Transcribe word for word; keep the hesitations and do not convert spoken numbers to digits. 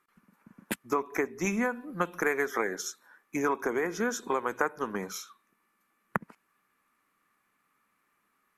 Del que et diguen no et cregues res, i del que veges la meitat només.